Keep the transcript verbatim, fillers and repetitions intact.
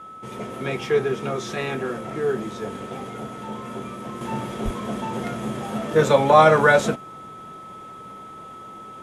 Make sure there's no sand or impurities in it. There's a lot of recipes.